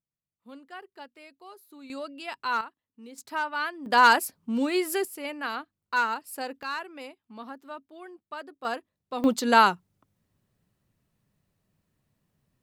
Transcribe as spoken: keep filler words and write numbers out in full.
हुनकर कतेको सुयोग्य आ निष्ठावान दास मुइज्ज सेना आ सरकारमे महत्वपूर्ण पद पर पहुँचलाह।